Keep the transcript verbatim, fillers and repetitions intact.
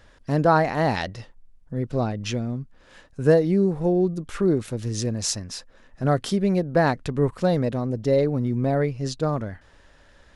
"And I add," replied Joam, "that you hold the proof of his innocence, and are keeping it back to proclaim it on the day when you marry his daughter."